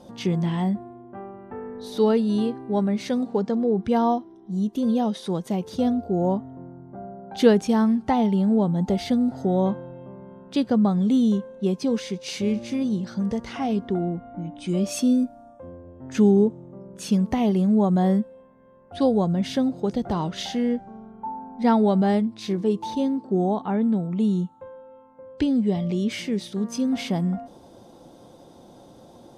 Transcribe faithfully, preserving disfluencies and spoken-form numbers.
指南。所以我们生活的目标一定要锁在天国，这将带领我们的生活。这个猛力也就是持之以恒的态度与决心。主，请带领我们，做我们生活的导师，让我们只为天国而努力，并远离世俗精神。